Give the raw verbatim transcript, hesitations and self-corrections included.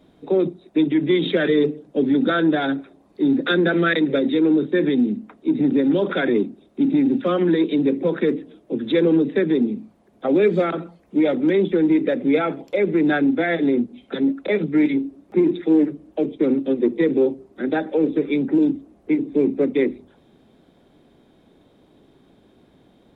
Court, the judiciary of Uganda is undermined by General Museveni. It is a mockery. It is firmly in the pocket of General Museveni. However, we have mentioned it that we have every non-violent and every peaceful option on the table, and that also includes peaceful protest.